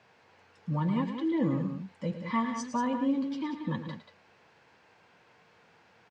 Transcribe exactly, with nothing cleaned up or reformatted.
One afternoon they passed by the encampment.